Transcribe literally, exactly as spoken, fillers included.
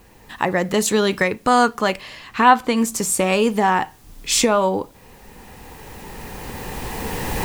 I read this really great book. Like, have things to say that show